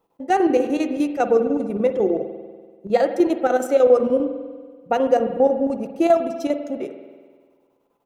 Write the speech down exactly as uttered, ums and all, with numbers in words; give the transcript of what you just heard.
gande heedi kabaruuji météo yaltini parasewol mum bangal bobuuji keewɗi cettuɗe